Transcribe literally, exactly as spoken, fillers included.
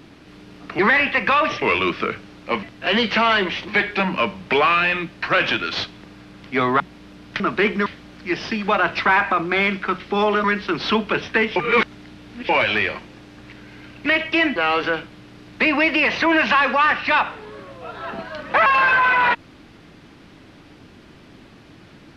You ready to go? Poor Luther. Of any time, victim of blind prejudice. You're right. Of ignorance. You see what a trap a man could fall in and superstition. Boy, Leo. Mitkin, Dowser. Be with you as soon as I wash up.